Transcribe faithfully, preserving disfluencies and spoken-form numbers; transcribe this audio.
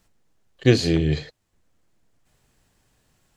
그지.